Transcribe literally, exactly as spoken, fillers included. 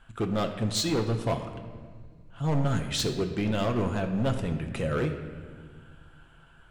He could not conceal the thought. How nice it would be now to have nothing to carry.